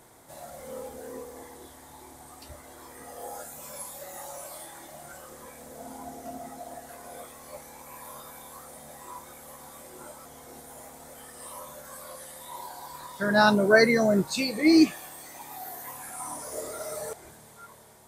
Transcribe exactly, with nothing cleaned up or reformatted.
Turn on the radio and T V.